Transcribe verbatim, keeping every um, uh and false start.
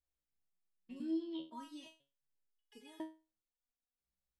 Y oye, creo